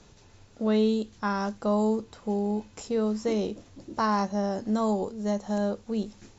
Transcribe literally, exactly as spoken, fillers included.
We are going to kill them, but know that we